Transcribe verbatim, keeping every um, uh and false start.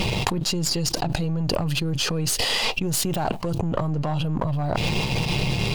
which is just a payment of your choice. You'll see that button on the bottom of our